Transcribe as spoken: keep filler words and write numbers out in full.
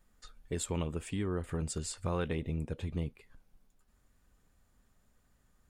is one of the few references validating the technique.